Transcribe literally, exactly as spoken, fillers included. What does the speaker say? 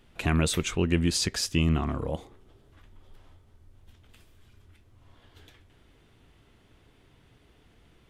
cameras, which will give you sixteen on a roll.